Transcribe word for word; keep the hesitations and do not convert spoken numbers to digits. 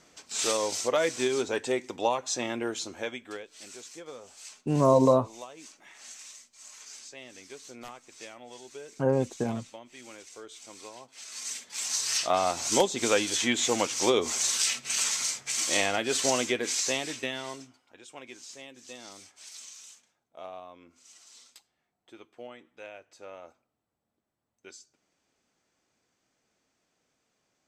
So what I do is I take the block sander, some heavy grit, and just give a, a light sanding, just to knock it down a little bit. Evet, it's kind of bumpy when it first comes off. Uh, mostly because I just use so much glue. And I just want to get it sanded down. I just want to get it sanded down um, to the point that uh, this